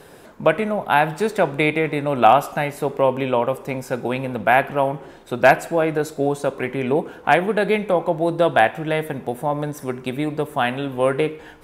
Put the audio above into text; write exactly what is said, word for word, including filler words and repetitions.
But you know, I've just updated you know last night, so probably a lot of things are going in the background, so that's why the scores are pretty low. I would again talk about the battery life and performance, would give you the final verdict.